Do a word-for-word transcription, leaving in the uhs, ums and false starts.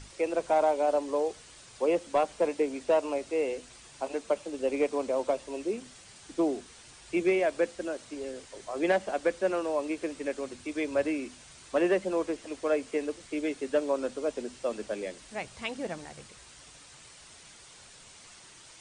కేంద్ర కారాగారంలో వైఎస్ భాస్కర్ రెడ్డి విచారణ అయితే హండ్రెడ్ పర్సెంట్ జరిగేటువంటి అవకాశం ఉంది. ఇటు సిబిఐ అభ్యర్థన అవినాష్ అభ్యర్థనను అంగీకరించినటువంటి సిబిఐ మరి మలి దశ నోటీసులు కూడా ఇచ్చేందుకు సిబిఐ సిద్ధంగా ఉన్నట్టుగా తెలుస్తోంది. Kalyani. Right, thank you Ramanareddy.